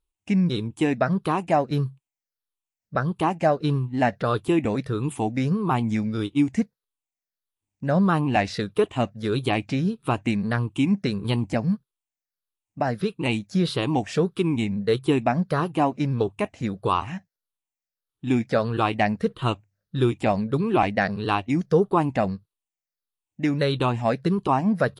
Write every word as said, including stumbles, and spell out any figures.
Kinh nghiệm chơi bắn cá Gao In. Bắn cá Gao In là trò chơi đổi thưởng phổ biến mà nhiều người yêu thích. Nó mang lại sự kết hợp giữa giải trí và tiềm năng kiếm tiền nhanh chóng. Bài viết này chia sẻ một số kinh nghiệm để chơi bắn cá Gao In một cách hiệu quả. Lựa chọn loại đạn thích hợp. Lựa chọn đúng loại đạn là yếu tố quan trọng. Điều này đòi hỏi tính toán và